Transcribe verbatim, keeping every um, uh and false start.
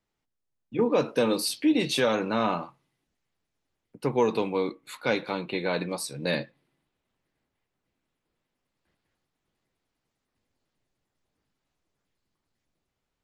ヨガってあの、スピリチュアルなところとも深い関係がありますよね。